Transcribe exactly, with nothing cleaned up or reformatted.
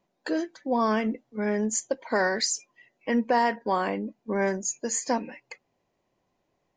Good wine ruins the purse and bad wine ruins the stomach.